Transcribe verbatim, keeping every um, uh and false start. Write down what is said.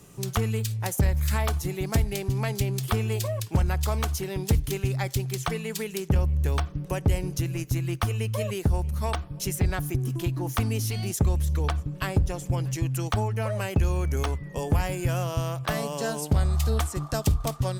Jilly, I said hi Jilly, my name, my name Killy. Wanna come chillin' with Killy, I think it's really, really dope, dope. But then Jilly, Jilly, Killy, Killy, hope, hope. She said na fifty K go finish it, the scope, scope. I just want you to hold on my dodo, oh why oh, oh. I just want to sit up, up on